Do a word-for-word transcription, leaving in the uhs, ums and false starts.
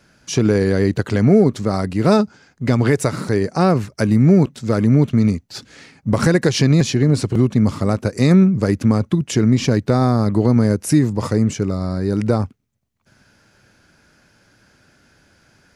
של ההתאקלמות וההגירה, גם רצח אב, אלימות ואלימות מינית. בחלק השני השירים מספרים עם מחלת האם וההתמעטות של מי שהייתה הגורם היציב בחיים של הילדה.